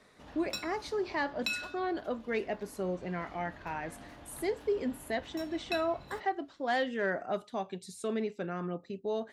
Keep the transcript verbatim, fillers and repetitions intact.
We actually have a ton of great episodes in our archives. Since the inception of the show, I've had the pleasure of talking to so many phenomenal people,